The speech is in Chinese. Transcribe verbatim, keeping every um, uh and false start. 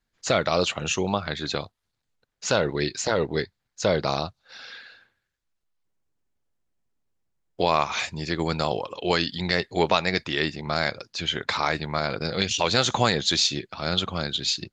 塞尔达的传说吗？还是叫塞尔维？塞尔维？塞尔达？哇，你这个问到我了，我应该我把那个碟已经卖了，就是卡已经卖了，但哎好像是旷野之息，好像是旷野之息。